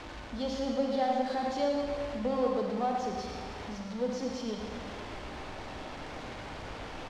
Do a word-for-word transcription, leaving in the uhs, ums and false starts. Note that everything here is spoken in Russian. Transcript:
Если бы я захотел, было бы двадцать с двадцати.